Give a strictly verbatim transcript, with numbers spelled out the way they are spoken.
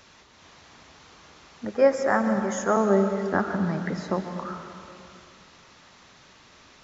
где самый дешевый сахарный песок?